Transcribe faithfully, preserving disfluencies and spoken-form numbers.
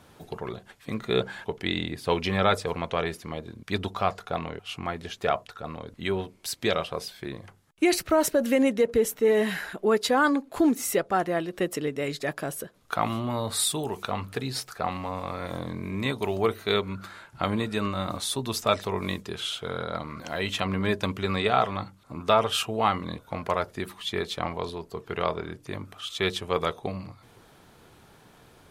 lucrurile, fiindcă copiii sau generația următoare este mai educată ca noi și mai deșteaptă ca noi. Eu sper așa să fie. Ești proaspăt venit de peste ocean, cum ți se pare realitățile de aici de acasă? Cam sur, cam trist, cam negru, orică am venit din sudul Statelor Unite și aici am nimerit în plină iarnă, dar și oamenii, comparativ cu ceea ce am văzut o perioadă de timp și ceea ce văd acum.